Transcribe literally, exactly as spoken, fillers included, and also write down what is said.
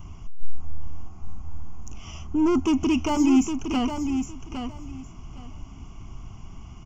Ну ты приколистка.